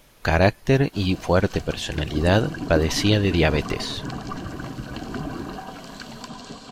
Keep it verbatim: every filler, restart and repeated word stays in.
Carácter y fuerte personalidad, padecía de diabetes.